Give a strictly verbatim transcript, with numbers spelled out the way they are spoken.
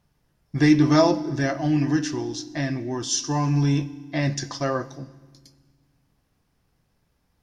They developed their own rituals and were strongly anti-clerical.